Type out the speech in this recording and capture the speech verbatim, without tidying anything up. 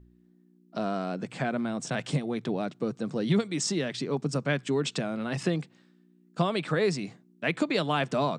uh, the Catamounts, and I can't wait to watch both them play. U M B C actually opens up at Georgetown, and I think, call me crazy, that could be a live dog.